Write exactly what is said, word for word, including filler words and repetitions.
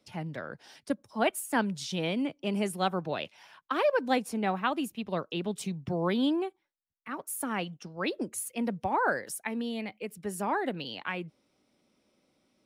bartender to put some gin in his Loverboy. I would like to know how these people are able to bring outside drinks into bars. I mean, it's bizarre to me. I